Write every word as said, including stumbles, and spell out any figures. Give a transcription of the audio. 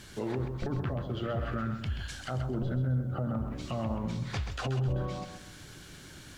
But word, word processor after and afterwards, and then kind of um, post